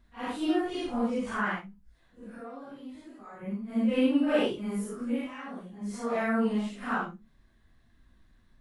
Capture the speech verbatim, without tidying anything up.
At Kemo's appointed time, the girl led me into the garden and bade me wait in a secluded alley until Arowhena should come.